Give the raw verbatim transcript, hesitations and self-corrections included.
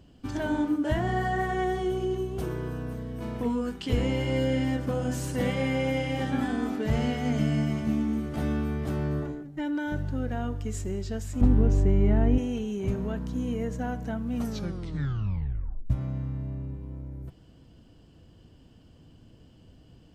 Também porque você não vem. É natural que seja assim, você aí, eu aqui, exatamente aqui.